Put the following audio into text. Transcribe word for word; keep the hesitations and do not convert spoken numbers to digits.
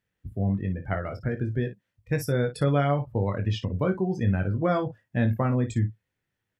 performed in the Paradise Papers bit, Tessa Turlau for additional vocals in that as well, and finally to